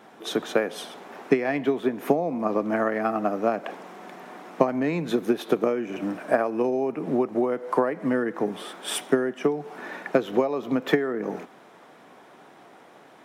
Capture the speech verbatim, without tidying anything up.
success. The angels inform Mother Mariana that by means of this devotion, our Lord would work great miracles, spiritual as well as material,